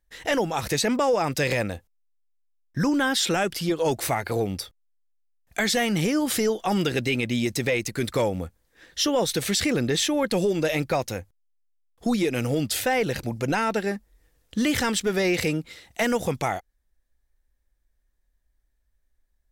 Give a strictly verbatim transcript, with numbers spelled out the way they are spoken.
en om achter zijn bal aan te rennen. Luna sluipt hier ook vaak rond. Er zijn heel veel andere dingen die je te weten kunt komen, zoals de verschillende soorten honden en katten, hoe je een hond veilig moet benaderen, lichaamsbeweging en nog een paar